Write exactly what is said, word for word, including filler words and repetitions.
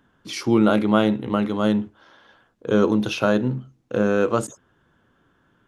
die Schulen allgemein im Allgemeinen, äh, unterscheiden. Äh, was